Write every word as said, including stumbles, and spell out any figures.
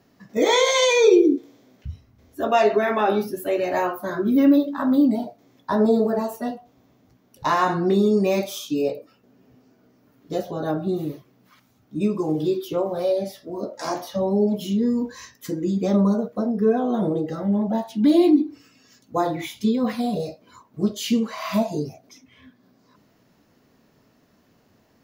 Hey! Somebody grandma used to say that all the time. You hear me? I mean that. I mean what I say. I mean that shit. That's what I'm hearing. You gonna get your ass what I told you to leave that motherfucking girl alone and go on about your business while you still had what you had.